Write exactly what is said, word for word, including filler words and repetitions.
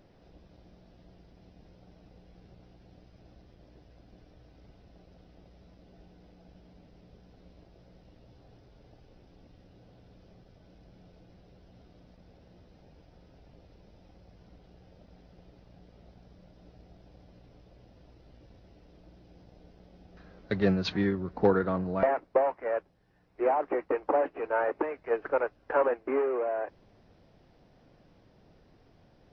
Again, this view recorded on the left bulkhead. The object in question, I think, is going to come in view uh,